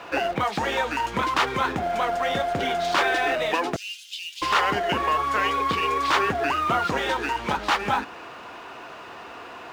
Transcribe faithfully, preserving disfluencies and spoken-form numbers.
My rims, my, my, my rims keep shining. Shining and my paint keep tripping. My rims, my, my